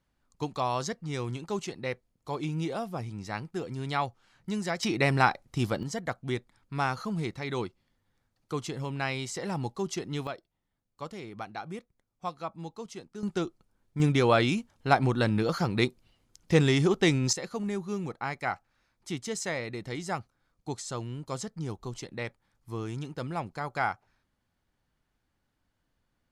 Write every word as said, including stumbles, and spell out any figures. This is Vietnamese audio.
Cũng có rất nhiều những câu chuyện đẹp, có ý nghĩa và hình dáng tựa như nhau, nhưng giá trị đem lại thì vẫn rất đặc biệt mà không hề thay đổi. Câu chuyện hôm nay sẽ là một câu chuyện như vậy. Có thể bạn đã biết hoặc gặp một câu chuyện tương tự, nhưng điều ấy lại một lần nữa khẳng định Thiên Lý Hữu Tình sẽ không nêu gương một ai cả, chỉ chia sẻ để thấy rằng cuộc sống có rất nhiều câu chuyện đẹp với những tấm lòng cao cả.